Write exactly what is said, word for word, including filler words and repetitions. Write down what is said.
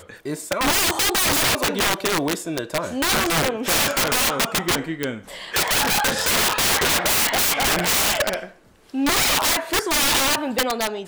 It sounds, it sounds like you're okay with wasting their time. No, no, no. Keep going, keep going. No, first of all, I haven't been on that many